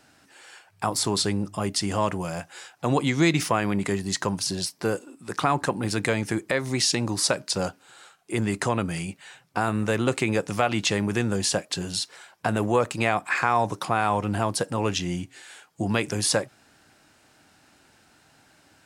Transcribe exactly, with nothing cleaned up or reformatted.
outsourcing I T hardware. And what you really find when you go to these conferences, that the cloud companies are going through every single sector in the economy, and they're looking at the value chain within those sectors, and they're working out how the cloud and how technology will make those sectors